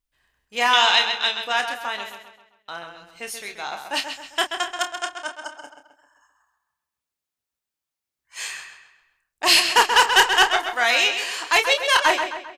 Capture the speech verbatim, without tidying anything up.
Yeah, I'm, I'm glad to find a um, history buff. Right? I think that I